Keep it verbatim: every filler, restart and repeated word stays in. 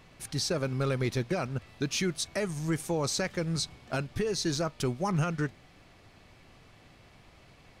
fifty-seven millimeter gun that shoots every four seconds and pierces up to one hundred